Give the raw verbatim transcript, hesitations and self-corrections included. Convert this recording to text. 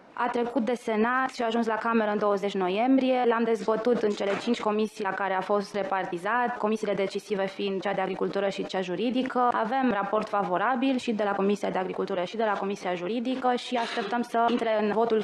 A trecut de Senat și a ajuns la Cameră în douăzeci noiembrie. L-am dezbătut în cele cinci comisii la care a fost repartizat, comisiile decisive fiind cea de agricultură și cea juridică. Avem raport favorabil și de la Comisia de Agricultură și de la Comisia Juridică și așteptăm să intre în votul